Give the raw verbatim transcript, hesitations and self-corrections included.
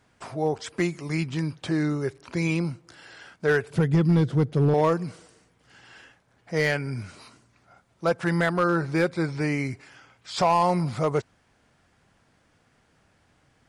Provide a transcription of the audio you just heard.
We'll speak Legion to its theme. There is forgiveness with the Lord. And let's remember this is the Psalms of a